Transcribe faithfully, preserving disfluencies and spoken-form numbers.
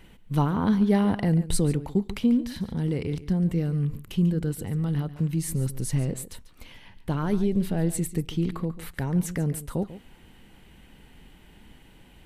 war ja ein Pseudogruppkind. Alle Eltern, deren Kinder das einmal hatten, wissen, was das heißt. Da jedenfalls ist der Kehlkopf ganz, ganz trocken.